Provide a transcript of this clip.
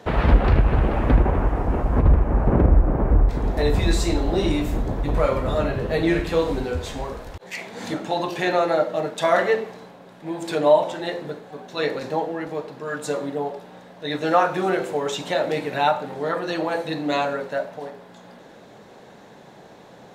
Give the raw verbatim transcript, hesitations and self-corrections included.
And if you'd have seen him leave, you probably would have hunted it, and you'd have killed him in there this morning. You pull the pin on a, on a target, move to an alternate, but, but play it. Like, don't worry about the birds that we don't, like, if they're not doing it for us, you can't make it happen. Wherever they went didn't matter at that point.